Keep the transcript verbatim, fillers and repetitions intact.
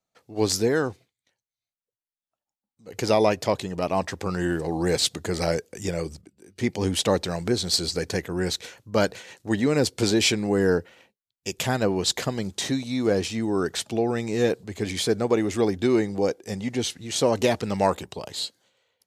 Was there, because I like talking about entrepreneurial risk because I, you know, people who start their own businesses, they take a risk. But were you in a position where it kind of was coming to you as you were exploring it because you said nobody was really doing what, and you just, you saw a gap in the marketplace